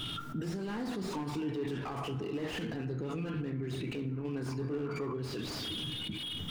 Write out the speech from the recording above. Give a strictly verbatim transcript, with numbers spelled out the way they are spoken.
This alliance was consolidated after the election and the government members became known as Liberal Progressives.